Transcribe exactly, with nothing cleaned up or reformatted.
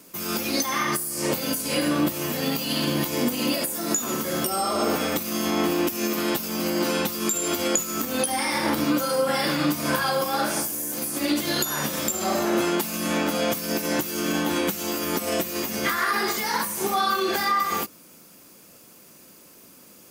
Lapse into the need, we get so comfortable. Remember when I was a stranger like before. I just want back.